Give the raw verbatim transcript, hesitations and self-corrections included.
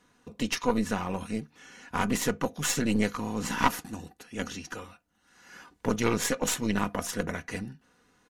tyčkovy zálohy a aby se pokusili někoho zhafnout, jak říkal. Podělil se o svůj nápad s Lebrakem